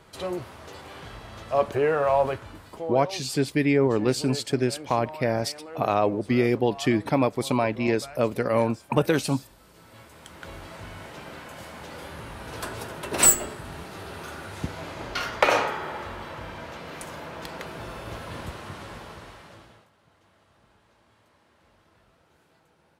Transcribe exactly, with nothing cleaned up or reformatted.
Up here, all the watches this video or listens to this podcast uh, will be able to come up with some ideas of their own. But there's some